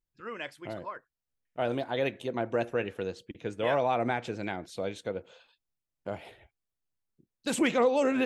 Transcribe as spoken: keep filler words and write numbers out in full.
through next week's All right. card. All right, let me. I got to get my breath ready for this because there yeah. are a lot of matches announced. So I just got to. All right. This week on Loaded